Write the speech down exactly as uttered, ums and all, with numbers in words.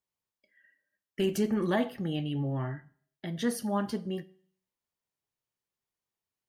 They didn't like me anymore and just wanted me